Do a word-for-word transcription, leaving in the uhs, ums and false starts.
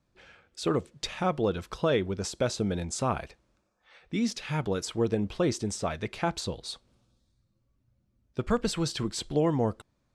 sort of tablet of clay with a specimen inside. These tablets were then placed inside the capsules. The purpose was to explore more